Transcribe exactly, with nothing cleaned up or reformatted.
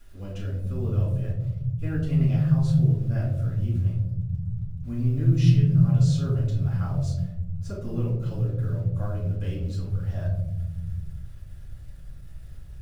winter in Philadelphia, entertaining a house full of men for an evening. When he knew she had not a servant in the house, except the little colored girl guarding the babies overhead,